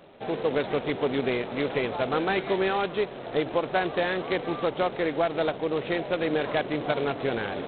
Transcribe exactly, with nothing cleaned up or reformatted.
tutto questo tipo di utenza, ma mai come oggi è importante anche tutto ciò che riguarda la conoscenza dei mercati internazionali.